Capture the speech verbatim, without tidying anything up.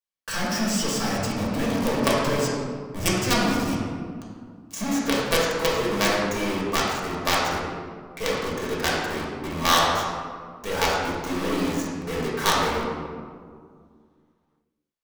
Country Society of Medical Doctors, Vitamini, choose the best COVID nineteen vaccine battery. Get into the country in March. There have been delays in the coming.